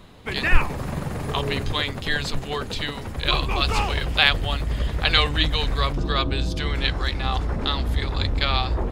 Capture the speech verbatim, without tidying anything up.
But yeah. now I'll be playing Gears of War two, uh, let's play of that one. I know Regal Grub Grub is doing it right now. I don't feel like uh